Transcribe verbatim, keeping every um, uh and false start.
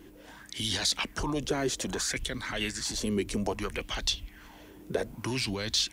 He has apologized to the second highest decision-making body of the party that those words